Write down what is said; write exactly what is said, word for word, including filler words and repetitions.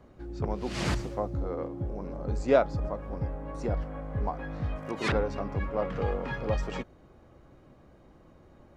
să mă duc să fac un ziar, să fac un ziar mare, lucru care s-a întâmplat la sfârșit.